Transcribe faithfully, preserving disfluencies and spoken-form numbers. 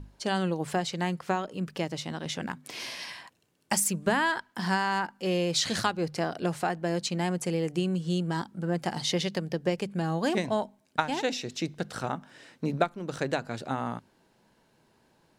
שלנו לרופאי השיניים כבר עם פקיעת השן הראשונה. הסיבה השכיחה ביותר להופעת בעיות שיניים אצל ילדים היא מה? באמת העששת המדבקת מההורים? כן, או... העששת שהתפתחה, נדבקנו בחיידק.